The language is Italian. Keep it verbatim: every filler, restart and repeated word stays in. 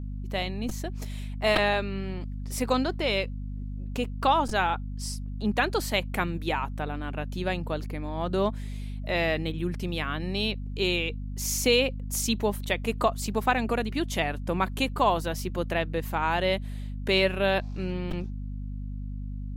di tennis. Ehm, secondo te che cosa, intanto se è cambiata la narrativa in qualche modo eh, negli ultimi anni, e se si può, cioè che co- si può fare ancora di più, certo, ma che cosa si potrebbe fare per mh,